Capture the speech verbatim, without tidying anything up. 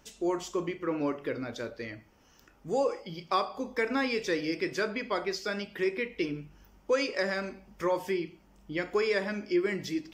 Sports को भी promote करना चाहते हैं। वो आपको करना ये चाहिए कि जब भी पाकिस्तानी क्रिकेट टीम कोई अहम ट्रॉफी या कोई अहम इवेंट जीत